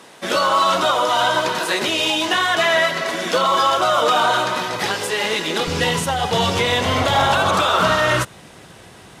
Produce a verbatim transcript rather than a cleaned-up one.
黒は風になれ、黒は風に乗ってさ冒険だ。